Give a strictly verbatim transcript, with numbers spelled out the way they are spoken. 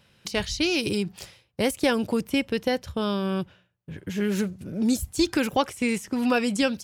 chercher. Et est-ce qu'il y a un côté peut-être euh, je, je, mystique? Je crois que c'est ce que vous m'avez dit un petit